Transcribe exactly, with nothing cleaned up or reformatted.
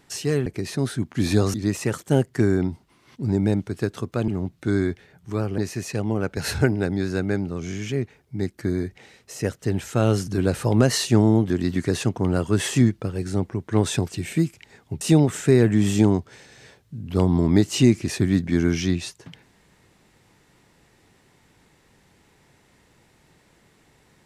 La question sous plusieurs. Il est certain que on n'est même peut-être pas, on peut voir nécessairement la personne la mieux à même d'en juger, mais que certaines phases de la formation, de l'éducation qu'on a reçue, par exemple au plan scientifique, si on fait allusion dans mon métier qui est celui de biologiste,